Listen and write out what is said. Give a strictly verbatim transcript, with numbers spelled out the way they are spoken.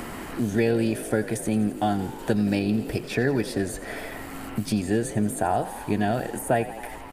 really focusing on the main picture, which is Jesus himself, you know? It's like